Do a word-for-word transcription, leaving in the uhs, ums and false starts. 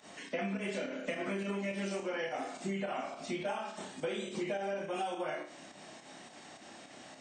temperature, temperature को कैसे show करेगा, थीटा, थीटा भाई थीटा अगर बना हुआ है